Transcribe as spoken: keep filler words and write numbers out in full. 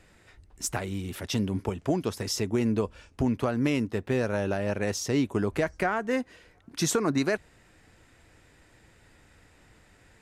Stai facendo un po' il punto, stai seguendo puntualmente per la R S I quello che accade. Ci sono diversi